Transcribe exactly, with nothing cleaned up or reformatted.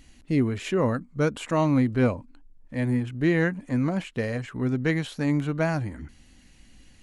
He was short but strongly built, and his beard and mustache were the biggest things about him.